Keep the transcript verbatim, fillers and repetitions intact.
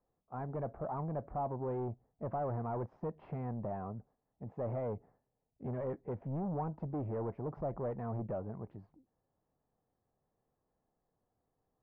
I'm gonna pr- I'm gonna probably, if I were him, I would sit Chan down and say, hey, you know, if, if you want to be here, which it looks like right now he doesn't, which is